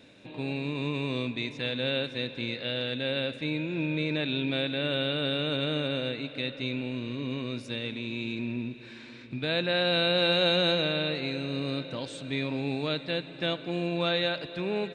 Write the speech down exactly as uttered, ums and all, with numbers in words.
بثلاثة آلاف من الملائكة منزلين بلى إن تصبروا وتتقوا ويأتوكم